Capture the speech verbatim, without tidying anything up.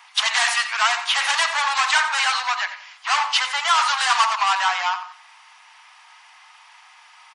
Kedersiz bir hayat kefene konulacak ve yazılacak. Ya kefeni hazırlayamadım hala ya.